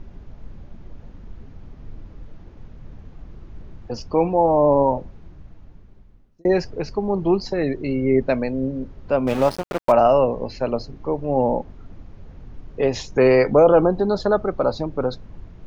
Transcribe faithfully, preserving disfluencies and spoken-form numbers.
Es como, sí, es, es como un dulce y también, también lo hacen preparado, o sea, lo hacen como, este, bueno, realmente no sé la preparación, pero es